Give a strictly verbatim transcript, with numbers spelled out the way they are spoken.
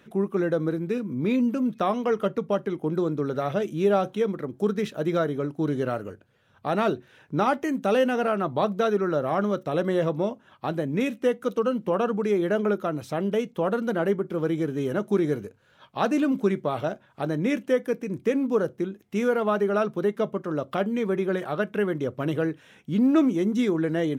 குழுக்களிடமிருந்து மீண்டும் தாங்கள் கட்டுப்பாட்டில் கொண்டு வந்துள்ளதாக ஈராக்கிய மற்றும் குர்திஷ் அதிகாரிகள் கூறுகிறார்கள். ஆனால் நாட்டின் தலைநகரான பாக்தாதில் உள்ள இராணுவ தலைமையகமோ அந்த நீர்த்தேக்கத்துடன் தொடர்புடைய இடங்களுக்கான சண்டை தொடர்ந்து நடைபெற்று வருகிறது என கூறுகிறது. அதிலும் குறிப்பாக அந்த நீர்த்தேக்கத்தின் தென்புறத்தில் தீவிரவாதிகளால் புதைக்கப்பட்டுள்ள கண்ணி வெடிகளை அகற்ற வேண்டிய பணிகள் இன்னும் எஞ்சியுள்ளன